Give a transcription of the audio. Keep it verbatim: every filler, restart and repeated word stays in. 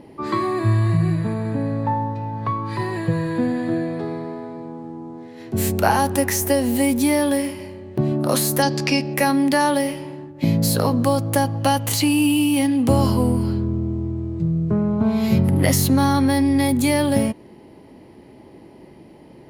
V pátek jste viděli ostatky, kam dali, sobota patří jen Bohu. Dnes máme neděli.